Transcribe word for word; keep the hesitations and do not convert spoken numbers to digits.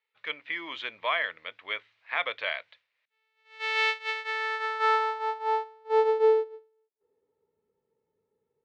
Confuse environment with habitat.